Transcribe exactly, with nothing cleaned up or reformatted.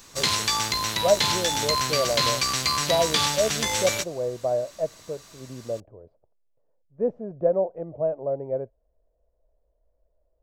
Right here in North Carolina, guided every step of the way by our expert three D mentors. This is Dental Implant Learning at its